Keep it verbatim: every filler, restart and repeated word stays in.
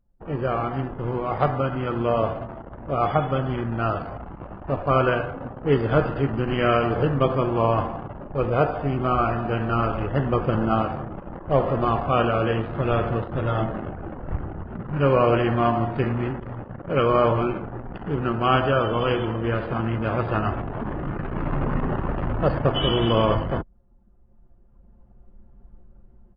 إذا عملته أحبني الله وأحبني الناس. فقال ازهد في الدنيا يحبك الله وازهد فيما عند الناس يحبك الناس، أو كما قال عليه الصلاة والسلام. رواه الإمام الترمذي، رواه ابن ماجه وغيره بأسانيد حسنة. أستغفر الله.